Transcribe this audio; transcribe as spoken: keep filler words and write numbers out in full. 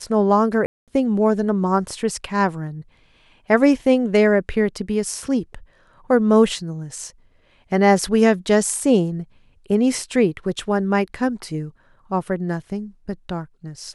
was no longer anything more than a monstrous cavern. Everything there appeared to be asleep or motionless, and as we have just seen, any street which one might come to offered nothing but darkness.